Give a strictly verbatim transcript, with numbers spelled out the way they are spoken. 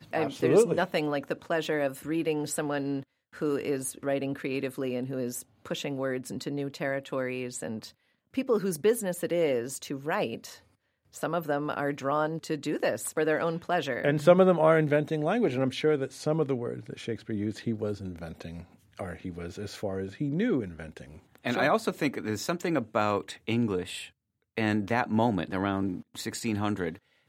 Absolutely. There's nothing like the pleasure of reading someone who is writing creatively and who is pushing words into new territories, and people whose business it is to write. Some of them are drawn to do this for their own pleasure. And some of them are inventing language. And I'm sure that some of the words that Shakespeare used, he was inventing, or he was, as far as he knew, inventing. And so, I also think there's something about English and that moment around sixteen hundred